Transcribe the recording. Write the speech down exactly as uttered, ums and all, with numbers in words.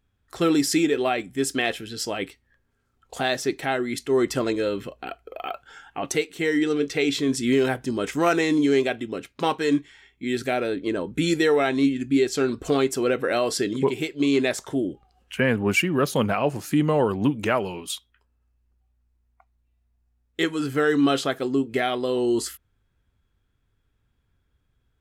clearly see that like this match was just like classic Kairi storytelling of I, I, I'll take care of your limitations. You don't have to do much running. You ain't got to do much bumping. You just got to, you know, be there where I need you to be at certain points or whatever else. And you well, can hit me and that's cool. James, was she wrestling the alpha female or Luke Gallows? It was very much like a Luke Gallows.